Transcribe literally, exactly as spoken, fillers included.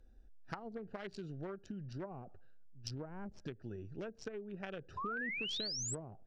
housing prices were to drop drastically, let's say we had a twenty percent drop